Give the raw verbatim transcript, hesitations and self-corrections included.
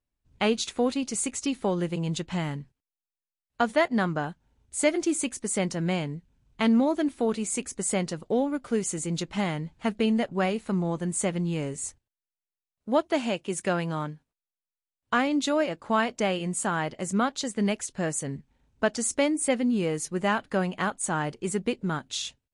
aged forty to sixty-four living in Japan. Of that number, seventy-six percent are men, and more than forty-six percent of all recluses in Japan have been that way for more than seven years. What the heck is going on? I enjoy a quiet day inside as much as the next person, but to spend seven years without going outside is a bit much.